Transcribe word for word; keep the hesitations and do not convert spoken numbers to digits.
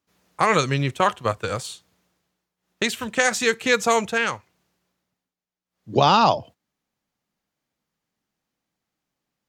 I don't know. I mean, you've talked about this. He's from Cassio Kid's hometown. Wow.